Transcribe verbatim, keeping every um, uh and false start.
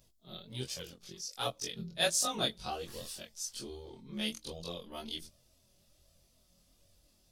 uh, new treasure please. Update. Add some like particle effects to make Donda run even